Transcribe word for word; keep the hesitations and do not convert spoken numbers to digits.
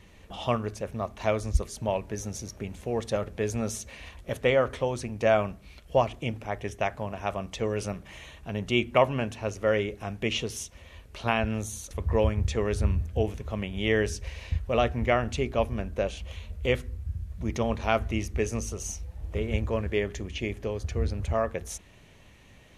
Hundreds, if not thousands, of small businesses being forced out of business. If they are closing down, what impact is that going to have on tourism? And indeed, government has very ambitious plans for growing tourism over the coming years. Well, I can guarantee government that if we don't have these businesses, they ain't going to be able to achieve those tourism targets.